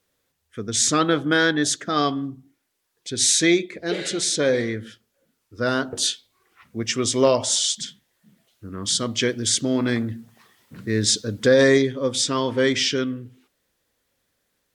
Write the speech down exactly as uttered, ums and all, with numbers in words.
For the Son of Man is come to seek and to save that which was lost. And our subject this morning is a day of salvation,